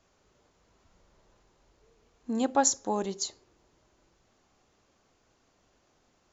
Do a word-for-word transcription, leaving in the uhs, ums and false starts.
не поспорить